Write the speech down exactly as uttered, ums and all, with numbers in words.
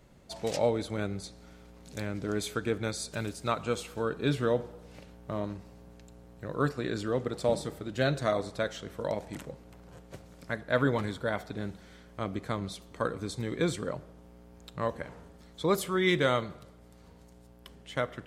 gospel always wins, and there is forgiveness, and it's not just for Israel, um, you know, earthly Israel, but it's also for the Gentiles. It's actually for all people. Everyone who's grafted in uh, becomes part of this new Israel. Okay, so let's read um, chapter